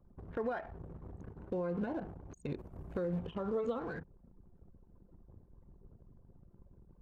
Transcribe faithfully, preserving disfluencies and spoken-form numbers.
For what? For the meta suit. For Hargrow's armor.